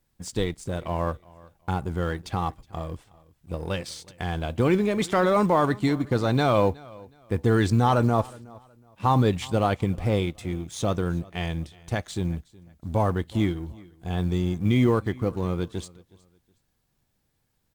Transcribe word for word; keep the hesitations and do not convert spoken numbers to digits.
states that are at the very top of the list. And uh, don't even get me started on barbecue, because I know that there is not enough homage that I can pay to Southern and Texan barbecue, and the New York equivalent of it just